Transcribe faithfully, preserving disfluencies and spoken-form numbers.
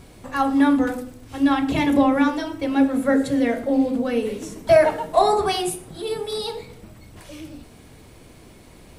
outnumber a non-cannibal around them, they might revert to their old ways. Their old ways, you mean?